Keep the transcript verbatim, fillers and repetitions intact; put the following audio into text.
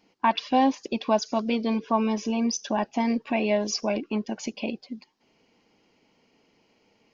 At first it was forbidden for Muslims to attend prayers while intoxicated.